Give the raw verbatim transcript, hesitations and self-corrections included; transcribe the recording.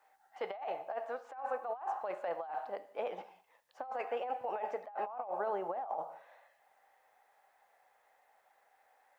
today. That sounds like the last place I left. It, it sounds like they implemented that model really well.